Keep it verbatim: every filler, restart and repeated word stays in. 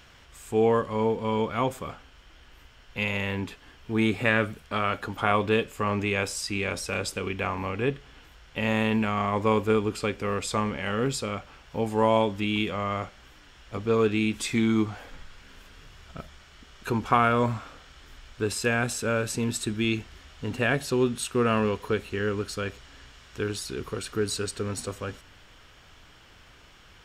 four hundred alpha, and we have uh, compiled it from the S C S S that we downloaded. And uh, although there looks like there are some errors, uh, overall the uh, ability to uh, compile the S A S uh, seems to be intact. So we'll scroll down real quick here. It looks like there's of course grid system and stuff like that.